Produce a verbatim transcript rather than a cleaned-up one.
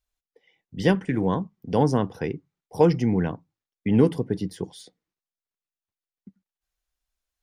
Bien plus loin, dans un pré, proche du moulin, une autre petite source.